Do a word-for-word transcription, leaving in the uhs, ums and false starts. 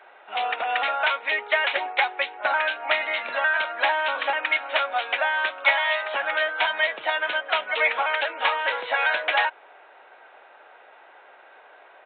บางฟิวเจอร์ฉันกลับไปตอนไม่ได้เลิฟแล้วฉันมีเธอมาเลิฟไงฉันไม่ทำให้เธอนั้นมันต้องกลับไปหาฉันพอเป็นฉันแล้ว